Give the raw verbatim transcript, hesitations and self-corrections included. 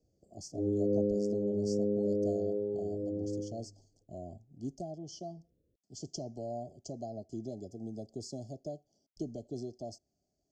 Aztán ugye a Kapesz-Doloresznek volt, a, a, meg most is az, a gitárosa, és a Csaba, Csabának így rengeteg mindent köszönhetek. Többek között azt